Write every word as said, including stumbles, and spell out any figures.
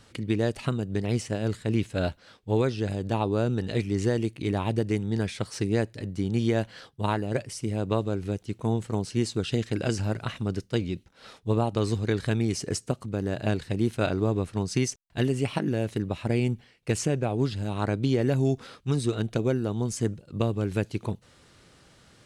البلاد حمد بن عيسى الخليفة، ووجه دعوة من أجل ذلك إلى عدد من الشخصيات الدينية وعلى رأسها بابا الفاتيكان فرانسيس وشيخ الأزهر أحمد الطيب. وبعد ظهر الخميس استقبل الخليفة البابا فرانسيس الذي حل في البحرين كسابع وجهة عربية له منذ أن تولى منصب بابا الفاتيكان.